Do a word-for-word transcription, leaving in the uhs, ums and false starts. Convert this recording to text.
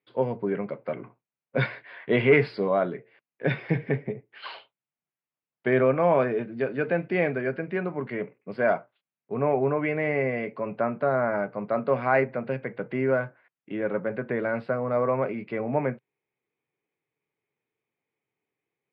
ojos pudieron captarlo. Es eso, Ale. Pero no, eh, yo, yo te entiendo, yo te entiendo porque, o sea, uno, uno viene con tanta, con tanto hype, tantas expectativas, y de repente te lanzan una broma y que en un momento